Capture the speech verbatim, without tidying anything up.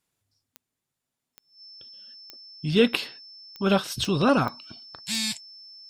Yak ur aɣ-tettuḍ ara.